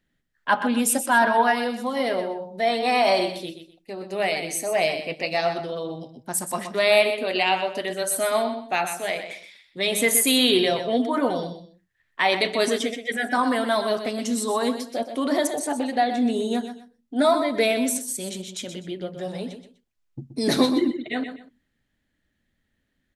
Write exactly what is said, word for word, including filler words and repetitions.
A polícia parou, aí eu vou eu. Vem, é Eric. Porque o do Eric, seu Eric. Aí pegava o, do, o passaporte do Eric, olhava a autorização, passo o Eric. Vem, Cecília, um por um. Aí depois eu tinha que apresentar o meu. Não, eu tenho dezoito, é tudo responsabilidade minha. Não bebemos. Sim, a gente tinha bebido, obviamente. Não bebemos.